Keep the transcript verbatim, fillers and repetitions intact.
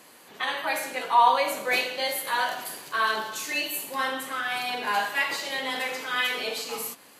And of course, you can always break this up. Um, treats one time, uh, affection another time. If she's